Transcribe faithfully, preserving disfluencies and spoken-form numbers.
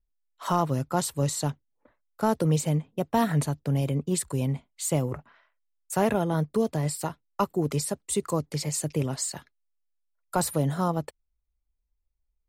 haavoja kasvoissa, kaatumisen ja päähän sattuneiden iskujen seura, sairaalaan tuotaessa akuutissa psykoottisessa tilassa. Kasvojen haavat